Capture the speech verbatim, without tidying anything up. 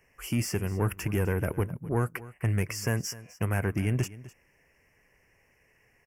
cohesive and work together, that would work and make sense no matter the industry.